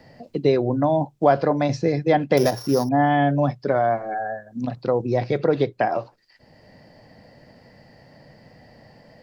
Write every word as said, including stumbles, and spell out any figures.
de unos cuatro meses de antelación a nuestra, nuestro viaje proyectado.